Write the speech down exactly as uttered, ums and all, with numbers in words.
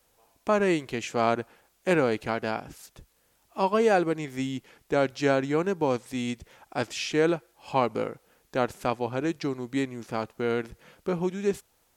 برای این کشور ارائه کرده است. آقای البنیزی در جریان بازدید از شل هاربر در سواحل جنوبی نیو ساوت ولز به حدود